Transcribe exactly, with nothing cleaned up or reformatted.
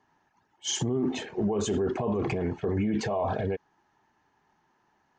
Smoot was a Republican from Utah and